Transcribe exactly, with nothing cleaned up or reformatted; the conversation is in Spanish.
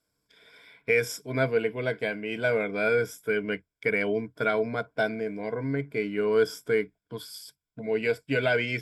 Es una película que a mí, la verdad, este, me creó un trauma tan enorme que yo, este, pues, como yo, yo la vi